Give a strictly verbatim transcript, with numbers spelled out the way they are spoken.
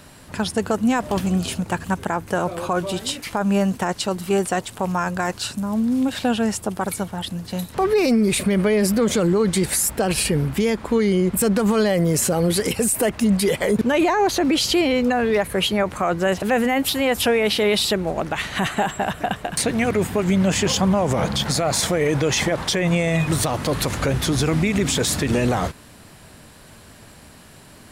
Każdego dnia powinniśmy tak naprawdę obchodzić, pamiętać, odwiedzać, pomagać. No, myślę, że jest to bardzo ważny dzień. Powinniśmy, bo jest dużo ludzi w starszym wieku i zadowoleni są, że jest taki dzień. No ja osobiście no, jakoś nie obchodzę. Wewnętrznie czuję się jeszcze młoda. Seniorów powinno się szanować za swoje doświadczenie, za to, co w końcu zrobili przez tyle lat.